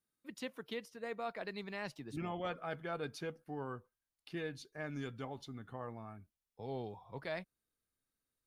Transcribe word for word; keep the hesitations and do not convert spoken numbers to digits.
you have a tip for kids today, Buck? I didn't even ask you this. You know what? I've got a tip for kids and the adults in the car line. Oh, okay.